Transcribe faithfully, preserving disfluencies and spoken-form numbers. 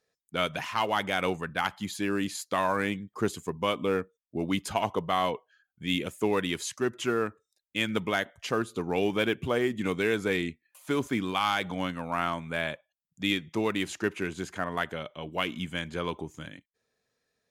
uh, the How I Got Over docuseries starring Christopher Butler, where we talk about the authority of Scripture in the Black church, the role that it played. You know, there's a filthy lie going around that the authority of Scripture is just kind of like a, a white evangelical thing.